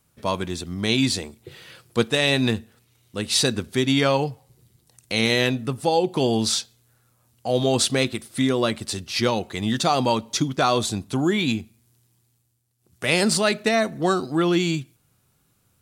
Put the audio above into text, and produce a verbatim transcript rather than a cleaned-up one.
of it is amazing. But then, like you said, the video and the vocals almost make it feel like it's a joke. And you're talking about two thousand three. Bands like that weren't really